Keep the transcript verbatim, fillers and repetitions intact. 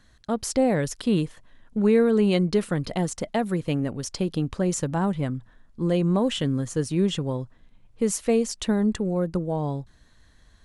Upstairs, Keith, wearily indifferent as to everything that was taking place about him, lay motionless as usual, his face turned toward the wall.